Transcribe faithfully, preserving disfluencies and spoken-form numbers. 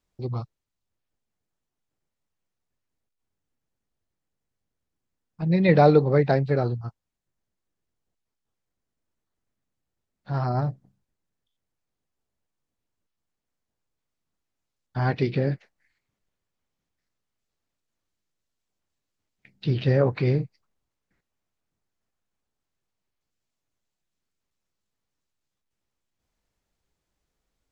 ये बात। हाँ, नहीं नहीं डाल दूंगा भाई, टाइम से डालूंगा। हाँ हाँ। हाँ ठीक है। ठीक है ओके।